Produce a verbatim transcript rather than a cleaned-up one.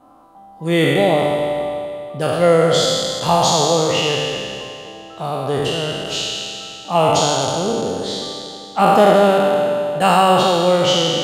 we born the first house of worship of the church outside of Honduras. After that, the house of worship